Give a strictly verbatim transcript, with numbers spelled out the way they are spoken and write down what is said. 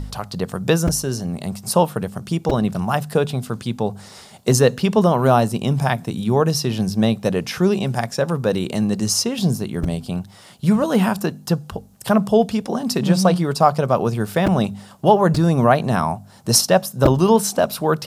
talk to different businesses and, and consult for different people and even life coaching for people, is that people don't realize the impact that your decisions make, that it truly impacts everybody, and the decisions that you're making, you really have to, to pull, kind of pull people into, just mm-hmm. like you were talking about with your family. What we're doing right now, the steps, the little steps we're